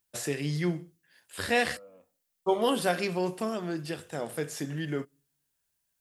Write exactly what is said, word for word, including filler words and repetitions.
C'est Ryu. Frère, comment j'arrive autant à me dire, Tain, en fait, c'est lui le